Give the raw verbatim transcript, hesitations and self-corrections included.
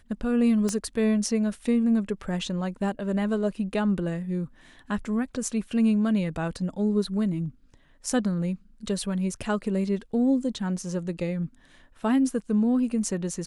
Napoleon was experiencing a feeling of depression like that of an ever-lucky gambler who, after recklessly flinging money about and always winning, suddenly, just when he's calculated all the chances of the game, finds that the more he considers his